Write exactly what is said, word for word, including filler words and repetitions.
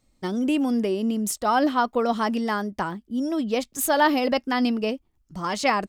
ನನ್ ಅಂಗ್ಡಿ ಮುಂದೆ ನಿಮ್ ಸ್ಟಾಲ್ ಹಾಕೊಳೋ ಹಾಗಿಲ್ಲ ಅಂತ ಇನ್ನೂ ಎಷ್ಟ್ ಸಲ ಹೇಳ್ಬೇಕ್ ನಾನ್ ನಿಮ್ಗೆ?! ಭಾಷೆ ಅರ್ಥ